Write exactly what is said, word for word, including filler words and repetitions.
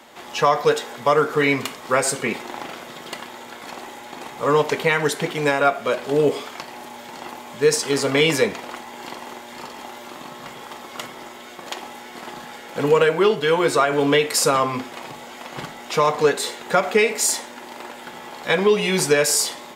chocolate buttercream recipe. I don't know if the camera's picking that up, but oh, this is amazing. And what I will do is I will make some chocolate cupcakes, and we'll use this